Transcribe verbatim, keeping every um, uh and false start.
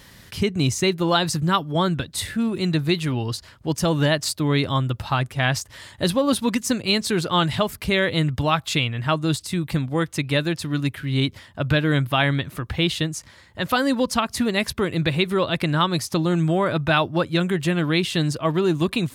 Kidney saved the lives of not one, but two individuals. We'll tell that story on the podcast, as well as we'll get some answers on healthcare and blockchain and how those two can work together to really create a better environment for patients. And finally, we'll talk to an expert in behavioral economics to learn more about what younger generations are really looking